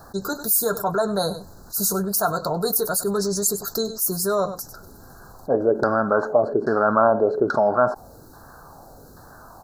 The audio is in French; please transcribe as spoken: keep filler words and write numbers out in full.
J'écoute, puis s'il y a un problème, ben, c'est sur lui que ça va tomber, tu sais, parce que moi, j'ai juste écouté ses ordres. Exactement. Ben, je pense que c'est vraiment de ce que je comprends.